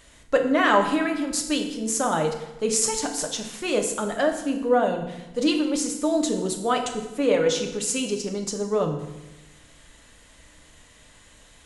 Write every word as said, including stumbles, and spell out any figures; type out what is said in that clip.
But now, hearing him speak inside, they set up such a fierce, unearthly groan that even Missus Thornton was white with fear as she preceded him into the room.